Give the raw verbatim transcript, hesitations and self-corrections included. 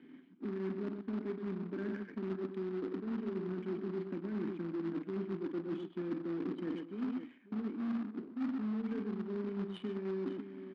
Dla piosenki Brecht może to dobrze oznaczać pozostawanie w ciągu napięciu, gotowość do ucieczki. No i chłop może wyzwolić